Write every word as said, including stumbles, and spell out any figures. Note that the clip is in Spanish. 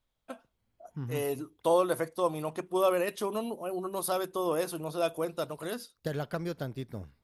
Uh-huh. eh, todo el efecto dominó que pudo haber hecho. Uno, uno no sabe todo eso y no se da cuenta, ¿no crees? Te la cambio tantito.